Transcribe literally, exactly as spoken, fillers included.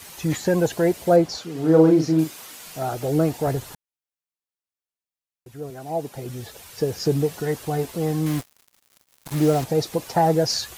to send us great plates, real easy. Uh, the link right at the page, really on all the pages, says submit great plate in. You can do it on Facebook, tag us.